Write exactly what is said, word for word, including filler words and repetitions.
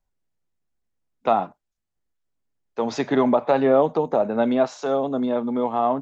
Tá. Então você criou um batalhão, então tá. Na minha ação, na minha, no meu round,